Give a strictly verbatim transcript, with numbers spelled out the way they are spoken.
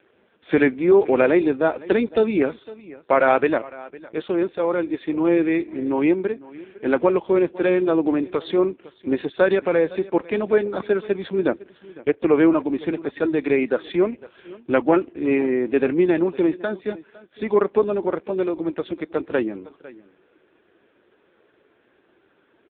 se les dio, o la ley les da treinta días para apelar. Eso vence ahora el diecinueve de noviembre, en la cual los jóvenes traen la documentación necesaria para decir por qué no pueden hacer el servicio militar. Esto lo ve una comisión especial de acreditación, la cual eh, determina en última instancia si corresponde o no corresponde a la documentación que están trayendo.